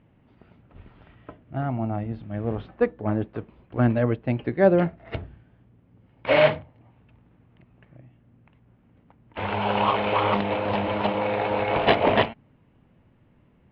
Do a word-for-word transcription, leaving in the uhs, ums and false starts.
Now I'm gonna use my little stick blender to blend everything together. Okay.